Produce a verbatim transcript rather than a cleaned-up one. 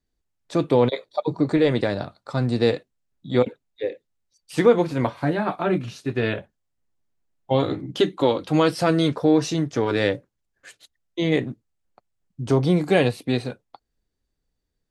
ちょっと俺、タバコくれみたいな感じで言われて、すごい僕たちも早歩きしてて、お結構友達さんにん高身長で、普通にジョギングくらいのスペース